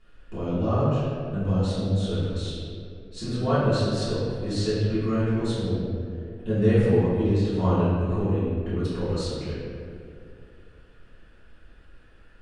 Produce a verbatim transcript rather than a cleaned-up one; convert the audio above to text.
by a large and by a small surface, since whiteness itself is said to be great or small, and therefore it is divided according to its proper subject.